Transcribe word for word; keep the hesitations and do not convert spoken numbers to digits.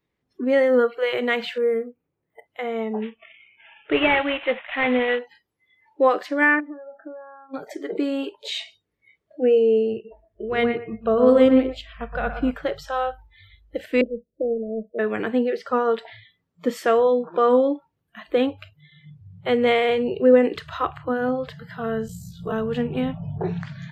really lovely, a nice room. Um, but yeah, we just kind of walked around, had a look around, looked at the beach. We went bowling, which I've got a few clips of. The food was so nice. We went, I think it was called the Soul Bowl, I think. And then we went to Pop World because why wouldn't you?